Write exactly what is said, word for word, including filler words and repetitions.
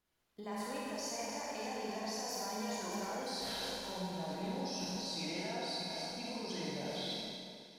La fruita seca era diverses baies locals com tardius, cireres i groselles.